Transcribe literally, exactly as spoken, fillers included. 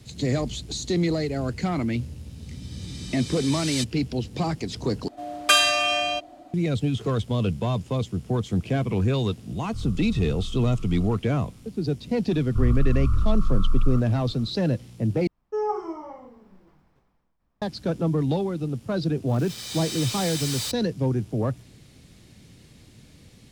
to help stimulate our economy and put money in people's pockets quickly. C B S News correspondent Bob Fuss reports from Capitol Hill that lots of details still have to be worked out. This is a tentative agreement in a conference between the House and Senate, and based tax cut number lower than the president wanted, slightly higher than the Senate voted for.